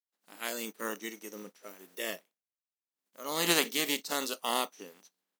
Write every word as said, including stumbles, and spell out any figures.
I highly encourage you to give them a try today. Not only do they give you tons of options,